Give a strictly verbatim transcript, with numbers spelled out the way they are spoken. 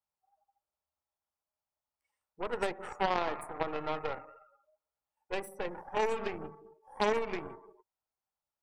What do they cry to one another? They say, "Holy, holy